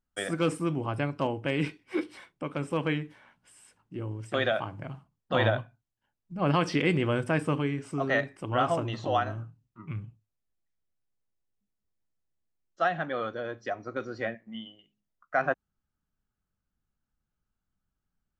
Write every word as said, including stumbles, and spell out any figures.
四个字母好像都被都跟社会有相对的，反的哦。对的。那我很好奇，哎，你们在社会是 OK，怎么然后你生说完了，活呢？嗯，嗯在还没有的讲这个之前，你刚才